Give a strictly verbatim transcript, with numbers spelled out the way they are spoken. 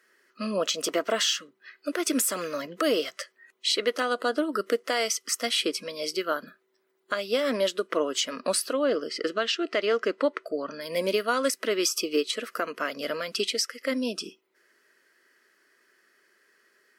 «Ну, очень тебя прошу, ну пойдем со мной, Бет», — щебетала подруга, пытаясь стащить меня с дивана. А я, между прочим, устроилась с большой тарелкой попкорна и намеревалась провести вечер в компании романтической комедии.